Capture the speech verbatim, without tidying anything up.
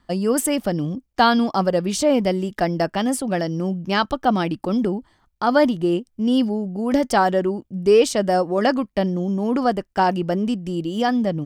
ಯೋಸೇಫನು ತಾನು ಅವರ ವಿಷಯದಲ್ಲಿ ಕಂಡ ಕನಸುಗಳನ್ನು ಜ್ಞಾಪಕಮಾಡಿಕೊಂಡು ಅವರಿಗೆ ನೀವು ಗೂಢಚಾರರು ದೇಶದ ಒಳಗುಟ್ಟನ್ನು ನೋಡುವದಕ್ಕಾಗಿ ಬಂದಿದ್ದೀರಿ ಅಂದನು.